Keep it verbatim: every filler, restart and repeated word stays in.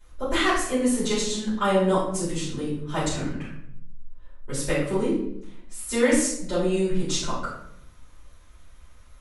But perhaps in this suggestion I am not sufficiently high-toned. Respectfully, Cyrus W. Hitchcock.